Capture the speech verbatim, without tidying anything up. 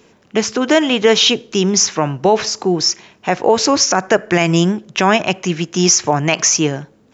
The student leadership teams from both schools have also started planning joint activities for next year.